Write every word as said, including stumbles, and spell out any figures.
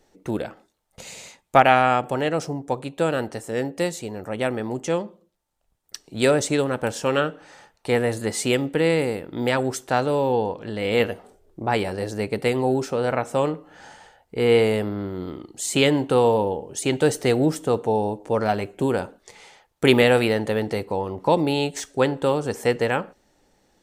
lectura. Para poneros un poquito en antecedentes, sin enrollarme mucho, yo he sido una persona que desde siempre me ha gustado leer. Vaya, desde que tengo uso de razón, eh, siento, siento este gusto por, por la lectura. Primero, evidentemente, con cómics, cuentos, etcétera.